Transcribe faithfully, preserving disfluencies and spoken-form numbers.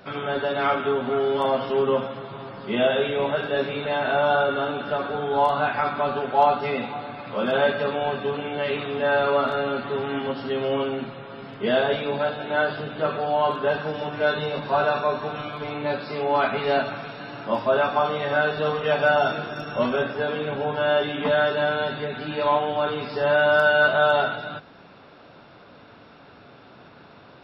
محمدا عبده ورسوله. يا أيها الذين آمنوا اتقوا الله حق تقاته ولا تموتن إلا وأنتم مسلمون. يا أيها الناس اتقوا ربكم الذي خلقكم من نفس واحدة وخلق منها زوجها وبث منهما رجالا كثيرا ونساء.